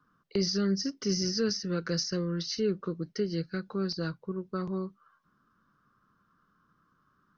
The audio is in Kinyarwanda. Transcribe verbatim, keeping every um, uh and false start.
Izo nzitizi zose bagasaba urukiko gutegeka ko zakurwaho.